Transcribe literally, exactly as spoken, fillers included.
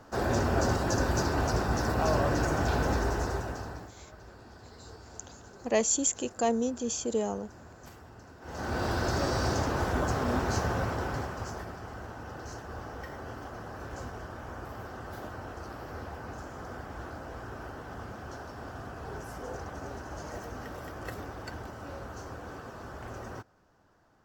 российские комедии сериалы